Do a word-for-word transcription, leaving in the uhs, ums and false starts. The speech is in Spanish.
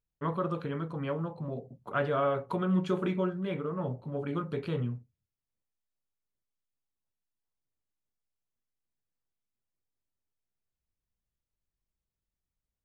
Yo me acuerdo que yo me comía uno como, allá comen mucho frijol negro, ¿no? Como frijol pequeño.